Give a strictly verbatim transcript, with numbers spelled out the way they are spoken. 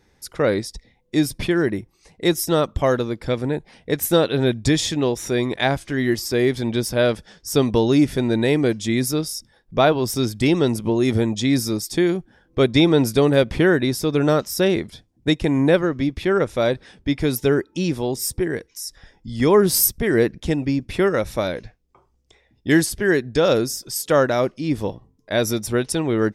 Christ is purity. It's not part of the covenant. It's not an additional thing after you're saved and just have some belief in the name of Jesus. The Bible says demons believe in Jesus too, but demons don't have purity, so they're not saved. They can never be purified because they're evil spirits. Your spirit can be purified. Your spirit does start out evil. As it's written, we were